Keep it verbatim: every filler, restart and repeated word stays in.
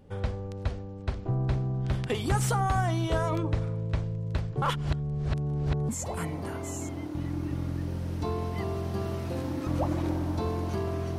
Yes, I am. Ah. Ist anders.